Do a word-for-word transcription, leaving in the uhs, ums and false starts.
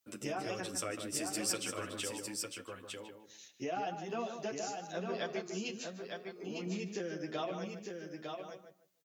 The due yeah, diligence yeah, agencies yeah, do such a great job. Do such a great job. Yeah, and you know that's yeah, and, you know, and we need we need uh, the government, uh, the government.